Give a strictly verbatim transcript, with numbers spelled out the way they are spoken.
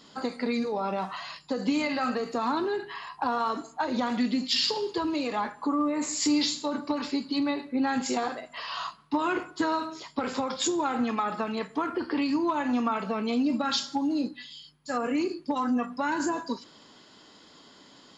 te krijuara të dielën dhe të hënën, uh, janë dy ditë shumë të mira, kryesisht për përfitime financiare, për të përforcuar një marrëdhënie, për të krijuar një marrëdhënie, një bashkëpunim të ri, por në baza të